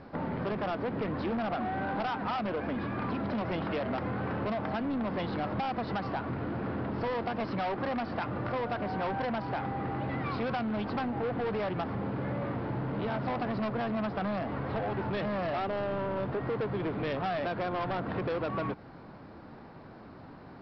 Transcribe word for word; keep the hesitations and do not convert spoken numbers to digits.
それからゼッケンじゅうななばんサラ・アーメド選手、ジプチの選手であります。このさんにんの選手がスタートしました。宋武史が遅れました。宋武史が遅れました。集団の一番後方であります。いや、宋武史が遅れ始めましたね。そうですね、えー、あのー、鉄道鉄尾ですね、はい、中山をマークしてたようだったんです。